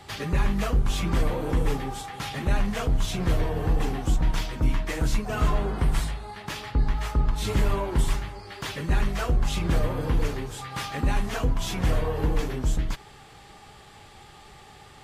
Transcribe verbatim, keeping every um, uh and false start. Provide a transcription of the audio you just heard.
And I know she knows, and I know she knows, and deep down she knows, she knows, and I know she knows, and I know she knows.